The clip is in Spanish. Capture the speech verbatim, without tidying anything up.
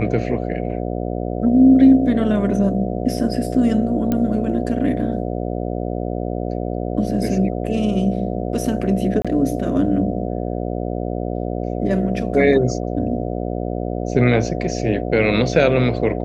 bastante flojera. Hombre, pero la verdad, estás estudiando una muy buena carrera. O sea, Pues, siento que, pues al principio te gustaba, ¿no? Ya mucho campo. pues, se me hace que sí, pero no sé, a lo mejor